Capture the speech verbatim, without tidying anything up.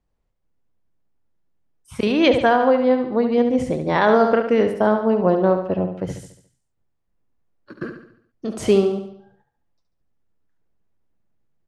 Sí, estaba muy bien, muy bien diseñado, creo que estaba muy bueno, pero pues sí,